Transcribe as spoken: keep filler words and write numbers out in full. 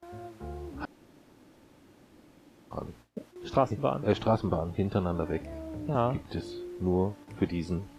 Straßenbahn. Äh, Straßenbahn hintereinander weg. Ja. Gibt es nur für diesen